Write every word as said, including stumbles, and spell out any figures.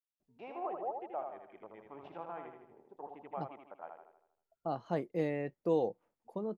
ゲームボーイ持ってたんですけどね、それ知らないですけど、ちょっと教えてもらっていいですか、大丈夫。あ、はい。えーっと、この